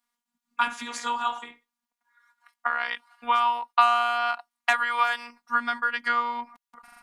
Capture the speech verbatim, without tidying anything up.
I feel so healthy. Alright, well, uh, everyone, remember to go